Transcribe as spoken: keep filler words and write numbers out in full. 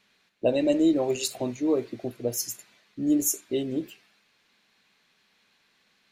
La même année, il enregistre en duo avec le contrebassiste Nils Hennig.